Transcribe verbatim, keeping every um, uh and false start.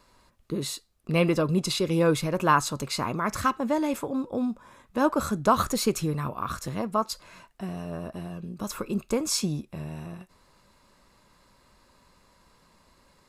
Dus neem dit ook niet te serieus, hè, dat laatste wat ik zei. Maar het gaat me wel even om, om welke gedachte zit hier nou achter? Hè? Wat, uh, uh, wat voor intentie uh,